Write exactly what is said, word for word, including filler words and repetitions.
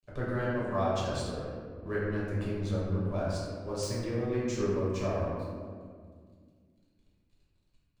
Epigram of Rochester, written at the king's own request, was singularly true of Charles.